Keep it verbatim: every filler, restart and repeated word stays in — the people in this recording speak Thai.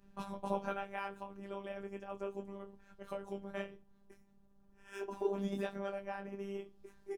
พอพนักงานของที่โรงแรมนี่จะเอาเธอคุมไม่ค่อยคุมให้โอ้ดีจังพนักงานดี